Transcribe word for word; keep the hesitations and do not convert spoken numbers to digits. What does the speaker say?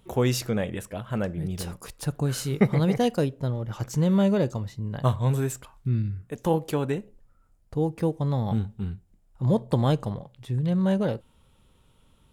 恋しくないですか？花火見るのめちゃくちゃ恋しい。花火大会行ったの俺はちねんまえぐらいかもしんない。あ、本当ですか？うん。え、東京で？東京かな、うんうん、もっと前かも。じゅうねんまえぐらい。